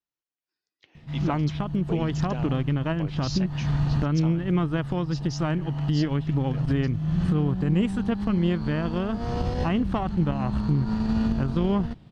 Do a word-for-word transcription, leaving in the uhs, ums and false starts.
einen Schatten vor euch habt oder generell einen Schatten, dann immer sehr vorsichtig sein, ob die euch überhaupt sehen. So, der nächste Tipp von mir wäre Einfahrten beachten. Also